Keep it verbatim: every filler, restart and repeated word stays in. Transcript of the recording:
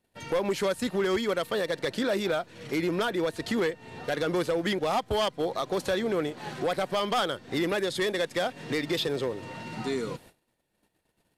Kwa mwisho wa siku leo hii wanafanya katika kila hila ili mradi wasikiwe katika mbio za ubingwa. Hapo hapo Coastal Union watapambana ili mradi asiende katika relegation zone. Ndio.